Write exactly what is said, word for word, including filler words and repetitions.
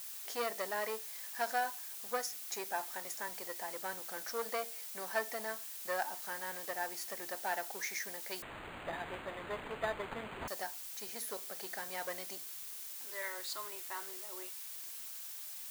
خیر د لارې هغه وس چې په افغانستان کې د طالبانو کنټرول دی نو هلته نه د افغانانو د راویستلو دپاره کوششونه کوي. د هغې په نظر کې دا د جنګ کیسه ده چې هیڅوک پکې کامیابه نه دي. There are so many families that we